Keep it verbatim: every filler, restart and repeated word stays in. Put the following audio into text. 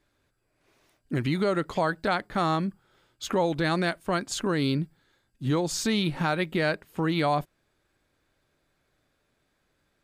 If you go to Clark dot com, scroll down that front screen, you'll see how to get free off.